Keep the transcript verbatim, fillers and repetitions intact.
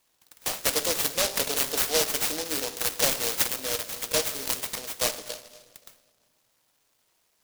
Это тот предмет, который посылается всему миру, рассказывает, например,